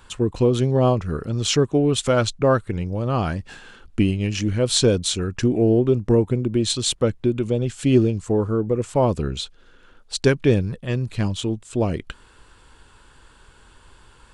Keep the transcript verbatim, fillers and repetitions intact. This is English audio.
were closing round her, and the circle was fast darkening, when I, being, as you have said, sir, too old and broken to be suspected of any feeling for her but a father's, stepped in and counselled flight.